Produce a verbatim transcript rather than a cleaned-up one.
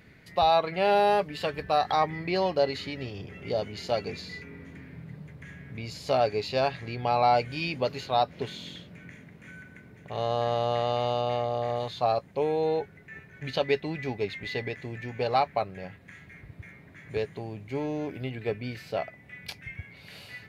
Starnya bisa kita ambil dari sini. Ya bisa guys. Bisa guys ya. lima lagi berarti seratus. uh, Satu. Bisa B tujuh guys. Bisa B tujuh, B delapan ya. B tujuh ini juga bisa.